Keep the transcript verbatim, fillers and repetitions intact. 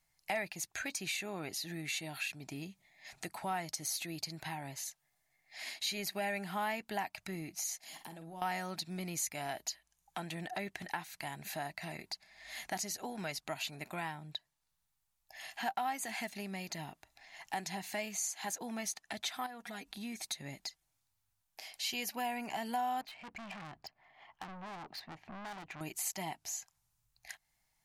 Eric is pretty sure it's Rue Cherche Midi, the quietest street in Paris. She is wearing high black boots and a wild miniskirt under an open Afghan fur coat that is almost brushing the ground. Her eyes are heavily made up, and her face has almost a childlike youth to it. She is wearing a large hippie hat and walks with maladroit steps.